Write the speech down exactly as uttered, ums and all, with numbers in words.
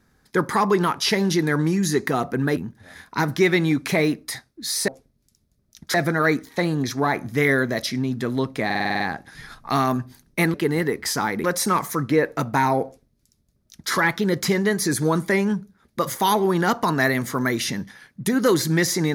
They're probably not changing their music up and making. I've given you, Kate, seven or eight things right there that you need to look at um, and making it exciting. Let's not forget about tracking attendance is one thing, but following up on that information. Do those missing